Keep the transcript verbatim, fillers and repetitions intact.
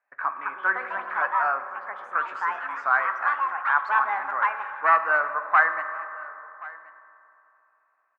the company, thirty percent cut of purchases inside apps on Android. Well, the requirement